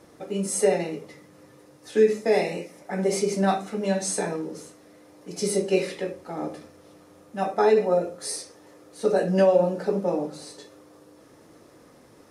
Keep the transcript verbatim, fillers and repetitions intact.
have been saved through faith, and this is not from yourselves. It is a gift of God, not by works, so that no one can boast.